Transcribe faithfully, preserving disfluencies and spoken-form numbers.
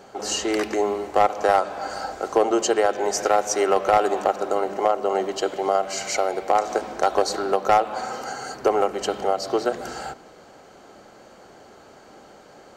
Și din partea conducerii administrației locale, din partea domnului primar, domnului viceprimar și așa mai departe, ca Consiliul Local, domnilor viceprimari, scuze,